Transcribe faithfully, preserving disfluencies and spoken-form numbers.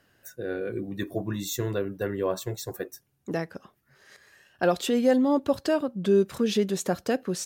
euh, ou des propositions d'amélioration qui sont faites. D'accord. Alors, tu es également porteur de projets de start-up au